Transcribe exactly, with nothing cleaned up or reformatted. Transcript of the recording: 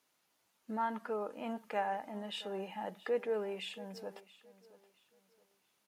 Manco Inca initially had good relations with